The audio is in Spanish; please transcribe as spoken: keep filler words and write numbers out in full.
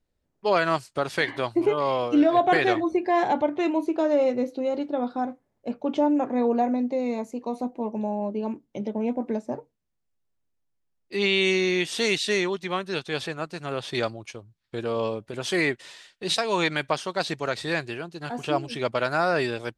Bueno, perfecto. Yo Y luego, aparte de espero. música, aparte de música de, de estudiar y trabajar, ¿escuchan regularmente así cosas por como, digamos, entre comillas, por placer? Y sí, sí, últimamente lo estoy haciendo. Antes no lo hacía mucho. Pero, pero sí, es algo que me pasó casi por accidente. Yo antes no escuchaba Así. música para nada y de